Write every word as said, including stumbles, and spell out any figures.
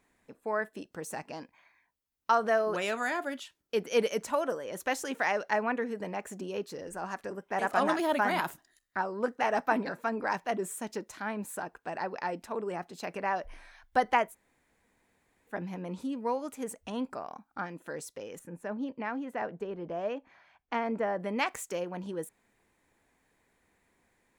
four feet per second. Although way over average. It it, it totally, especially for, I, I wonder who the next D H is. I'll have to look that if up. If only we had fun, a graph. I'll look that up on your fun graph. That is such a time suck, but I, I totally have to check it out. But that's from him, and he rolled his ankle on first base, and so he now he's out day to day. And uh, the next day when he was